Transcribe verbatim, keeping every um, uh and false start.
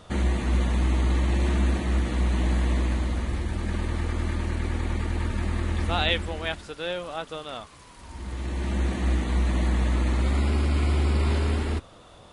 Is that everything we have to do? I don't know.